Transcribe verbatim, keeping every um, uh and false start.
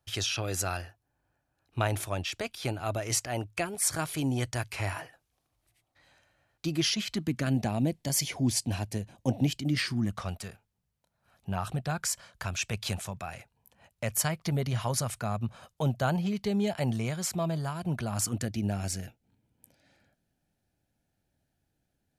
Scheusal. Mein Freund Speckchen aber ist ein ganz raffinierter Kerl. Die Geschichte begann damit, dass ich Husten hatte und nicht in die Schule konnte. Nachmittags kam Speckchen vorbei. Er zeigte mir die Hausaufgaben und dann hielt er mir ein leeres Marmeladenglas unter die Nase.